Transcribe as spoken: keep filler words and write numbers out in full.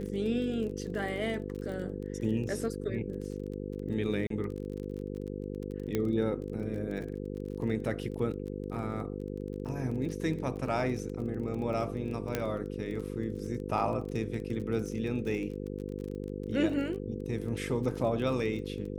vinte da época, sim, essas sim. coisas. Me lembro. Eu ia é, comentar que quando... A, ah, há muito tempo atrás, a minha irmã morava em Nova York. Aí eu fui visitá-la, teve aquele Brazilian Day. E, uhum. a, e teve um show da Cláudia Leite.